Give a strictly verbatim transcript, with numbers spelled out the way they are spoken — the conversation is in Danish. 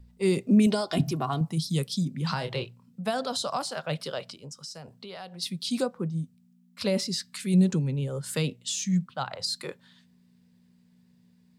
øh, mindede rigtig meget om det hierarki, vi har i dag. Hvad der så også er rigtig, rigtig interessant, det er, at hvis vi kigger på de klassisk kvindedominerede fag, sygeplejerske,